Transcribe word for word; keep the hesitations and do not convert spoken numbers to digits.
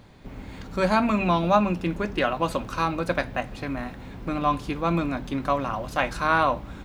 คือถ้ามึงมองว่ามึงกินก๋วยเตี๋ยวแล้วผสมข้าวมันก็จะแปลกๆใช่ไหมมึงลองคิดว่ามึงอ่ะกินเกาเหลาใส่ข้าว